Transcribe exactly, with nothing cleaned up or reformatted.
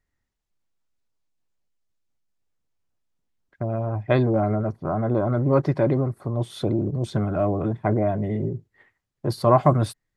فحلو يعني. انا انا انا دلوقتي تقريبا في نص الموسم الاول ولا حاجه يعني. الصراحه